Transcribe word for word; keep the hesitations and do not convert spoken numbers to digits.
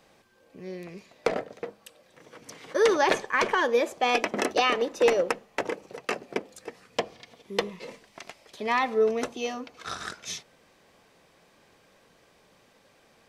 Mm. Ooh, let's, I call this bed. Yeah, me too. Mm. Can I have room with you?